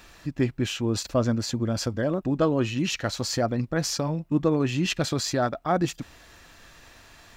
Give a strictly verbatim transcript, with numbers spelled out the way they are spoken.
de ter pessoas fazendo a segurança dela, toda a logística associada à impressão, toda a logística associada à distribuição.